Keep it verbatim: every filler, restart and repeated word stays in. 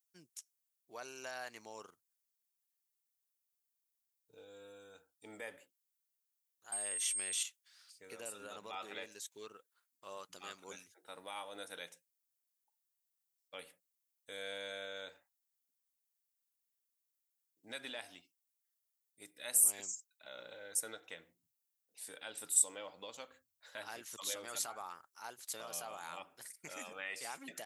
ولا نيمار؟ آه، امبابي. عاش ماشي كده انا برضو ايه السكور. اه تمام قول لي. انت اربعة وانا ثلاثة. طيب آه... النادي الاهلي اتأسس آه سنة كام؟ في ألف وتسعمية وحداشر ألف وتسعمية وسبعة ألف وتسعمية وسبعة يا عم. اه ماشي يا عم انت